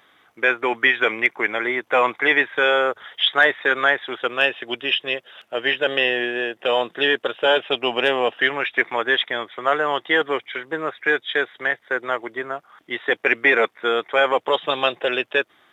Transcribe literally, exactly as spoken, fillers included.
без да обиждам никой. Нали? Талантливи са шестнайсет, седемнайсет, осемнайсет годишни. Виждаме талантливи, представят се добре в юношите, в младежки национален, отиват в чужбина, стоят шест месеца, една година и се прибират. Това е въпрос на менталитет.